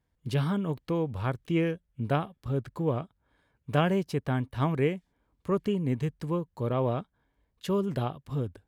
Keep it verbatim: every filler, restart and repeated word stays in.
ᱡᱟᱦᱟᱱ ᱚᱠᱛᱚ ᱵᱷᱟᱨᱚᱛᱤᱭᱚ ᱫᱟᱜᱽᱯᱷᱟᱹᱫ ᱠᱚᱣᱟᱜ ᱫᱟᱲᱮ ᱪᱮᱛᱟᱱ ᱴᱷᱟᱣ ᱨᱮ ᱯᱨᱚᱛᱤᱱᱤᱫᱷᱤᱛᱵ ᱠᱚᱨᱟᱣᱼᱟ ᱪᱳᱞ ᱫᱟᱜᱽ ᱯᱷᱟᱹᱫᱽ ᱾